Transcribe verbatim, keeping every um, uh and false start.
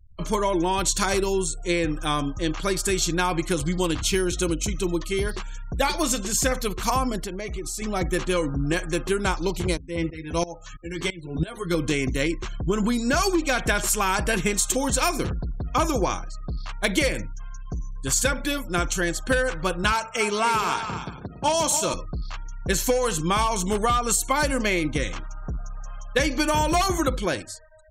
put our launch titles in um, in PlayStation Now because we want to cherish them and treat them with care. That was a deceptive comment to make it seem like that they're ne- that they're not looking at day and date at all, and their games will never go day and date. When we know we got that slide that hints towards other, otherwise. Again, deceptive, not transparent, but not a lie. Also, as far as Miles Morales' Spider-Man game, they've been all over the place.